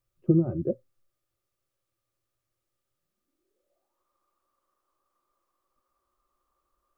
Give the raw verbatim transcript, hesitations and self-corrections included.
조명 안 돼?